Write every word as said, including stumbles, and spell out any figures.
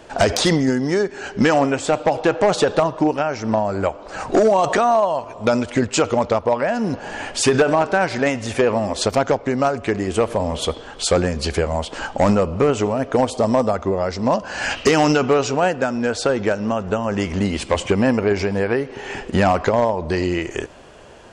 À qui mieux mieux, mais on ne s'apportait pas cet encouragement-là. Ou encore, dans notre culture contemporaine, c'est davantage l'indifférence. Ça fait encore plus mal que les offenses, ça, l'indifférence. On a besoin constamment d'encouragement et on a besoin d'amener ça également dans l'Église, parce que même régénéré, il y a encore des...